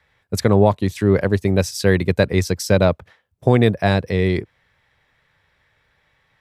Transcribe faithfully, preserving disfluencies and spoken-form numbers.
that's going to walk you through everything necessary to get that A S I C set up, pointed at a